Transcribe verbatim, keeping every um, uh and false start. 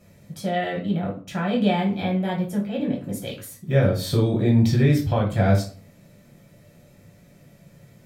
to, you know, try again, and that it's okay to make mistakes. Yeah. So in today's podcast,